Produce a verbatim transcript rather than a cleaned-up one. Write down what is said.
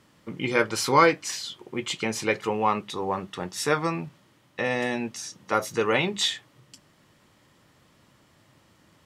you have the switch, which you can select from one to one twenty-seven, and that's the range.